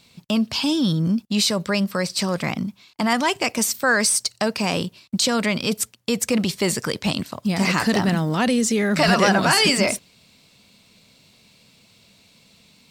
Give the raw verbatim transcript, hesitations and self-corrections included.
In pain, you shall bring forth children. And I like that because first, okay, children, it's it's going to be physically painful yeah, to have them. It could have been a lot easier. Could have been a lot easier.